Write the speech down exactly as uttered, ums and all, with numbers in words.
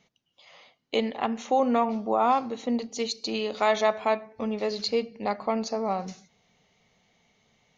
In Amphoe Nong Bua befindet sich die Rajabhat-Universität Nakhon Sawan.